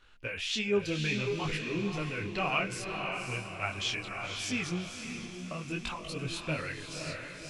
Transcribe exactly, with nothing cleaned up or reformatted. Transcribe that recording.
Their shields are made of mushrooms, and their darts, with radishes are out of season, of the tops of asparagus.